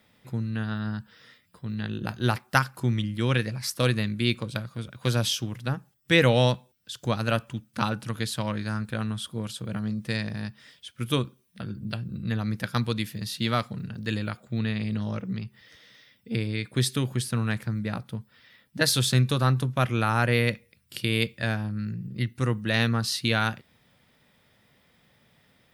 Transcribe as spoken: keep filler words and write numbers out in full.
con, con l- l'attacco migliore della storia da N B A, cosa, cosa, cosa assurda, però squadra tutt'altro che solida anche l'anno scorso, veramente, soprattutto dal, da, nella metacampo difensiva, con delle lacune enormi, e questo, questo non è cambiato. Adesso sento tanto parlare che um, il problema sia